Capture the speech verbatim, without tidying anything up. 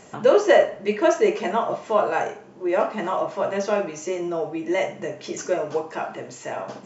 those that because they cannot afford like we all cannot afford that's why we say no we let the kids go and work out themselves